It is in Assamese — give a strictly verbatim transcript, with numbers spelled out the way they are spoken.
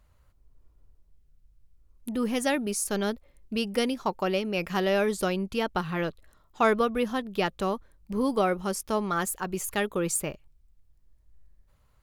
দুহেজাৰ বিছ চনত বিজ্ঞানীসকলে মেঘালয়ৰ জৈন্তিয়া পাহাৰত সৰ্ববৃহৎ জ্ঞাত ভূগৰ্ভস্থ মাছ আৱিষ্কাৰ কৰিছে।